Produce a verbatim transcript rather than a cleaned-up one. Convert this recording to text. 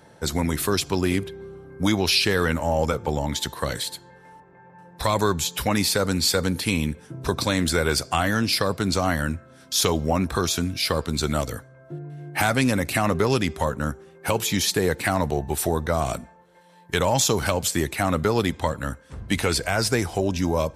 as when we first believed, we will share in all that belongs to Christ. Proverbs twenty-seven seventeen proclaims that as iron sharpens iron, so one person sharpens another. Having an accountability partner helps you stay accountable before God. It also helps the accountability partner because as they hold you up